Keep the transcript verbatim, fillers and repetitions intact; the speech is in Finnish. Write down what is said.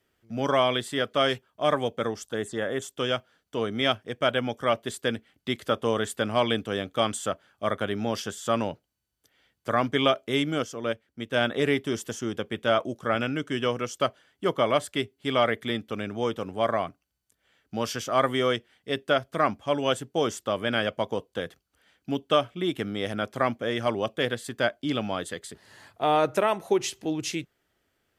moraalisia tai arvoperusteisia estoja toimia epädemokraattisten diktatoristen hallintojen kanssa, Arkadi Moses sanoo. Trumpilla ei myös ole mitään erityistä syytä pitää Ukrainan nykyjohdosta, joka laski Hillary Clintonin voiton varaan. Moses arvioi, että Trump haluaisi poistaa Venäjä-pakotteet, mutta liikemiehenä Trump ei halua tehdä sitä ilmaiseksi. Trump хочет получить